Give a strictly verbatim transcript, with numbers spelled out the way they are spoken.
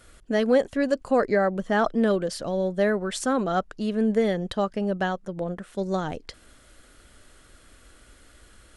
They went through the courtyard without notice, although there were some up even then talking about the wonderful light.